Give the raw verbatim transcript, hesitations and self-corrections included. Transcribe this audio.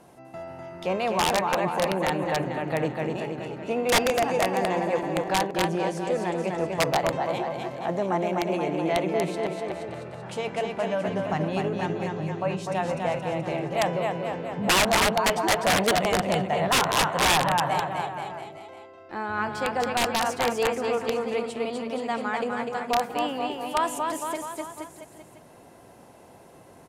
ಕೆನೆ ವಾರಕ್ಕೆ ಒಂದ್ಸರಿ ನಾನು ಕಡಿ ಕಡಿ ತಿಂಗಳಲ್ಲಿ ಸಾಧಾರಣ ನನಗೆ ಮುಕ್ಕಾಲು ಕೆ ಜಿಯಷ್ಟು ನನಗೆ ತುಪ್ಪ ಬರುತ್ತೆ. ಅದು ಮನೆ ಮನೆಗೆ ಎಲ್ಲರಿಗೂ ಇಷ್ಟ. ಕ್ಷೇಕಲ್ಪದವ್ರದ್ದು ಪನ್ನೀರು ನಮಗೆ ತುಂಬ ಇಷ್ಟ ಆಗುತ್ತೆ. ಯಾಕೆ ಅಂತ ಹೇಳಿದ್ರೆ ಅದು ಅಂತ ಹೇಳ್ತಾರಲ್ಲ ಆ ಥರ ಆಗುತ್ತೆ. Akshayakalpa last jade protein rich milk ಇಂದ ಮಾಡಿರುವಂತ ಕಾಫಿ ಫಸ್ಟ್